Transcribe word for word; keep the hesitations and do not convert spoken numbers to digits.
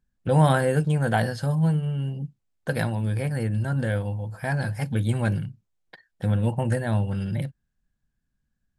Đúng rồi, tất nhiên là đại đa số tất cả mọi người khác thì nó đều khá là khác biệt với mình, thì mình cũng không thể nào mình ép.